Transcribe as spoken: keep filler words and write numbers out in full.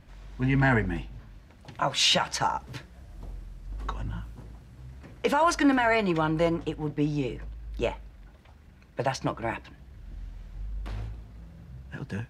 Will you marry me? Oh, shut up. Got enough. If I was going to marry anyone, then it would be you. Yeah. But that's not going to happen. That'll do.